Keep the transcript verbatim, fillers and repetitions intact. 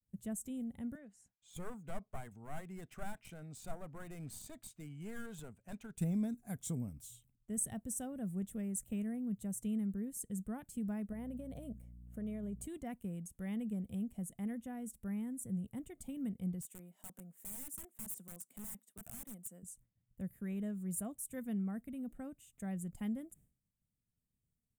with Justine and Bruce. Served up by Variety Attractions, celebrating sixty years of entertainment excellence. This episode of Which Way is Catering with Justine and Bruce is brought to you by Brannigan Incorporated. For nearly two decades, Brannigan Incorporated has energized brands in the entertainment industry, helping fairs and festivals connect with audiences. Their creative, results-driven marketing approach drives attendance